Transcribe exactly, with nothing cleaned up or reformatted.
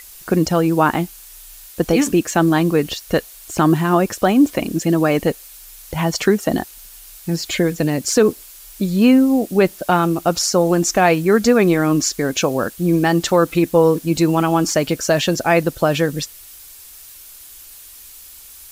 Couldn't tell you why. But they yeah. speak some language that somehow explains things in a way that has truth in it. There's truth in it. So you, with um, Of Soul and Sky, you're doing your own spiritual work. You mentor people. You do one-on-one psychic sessions. I had the pleasure of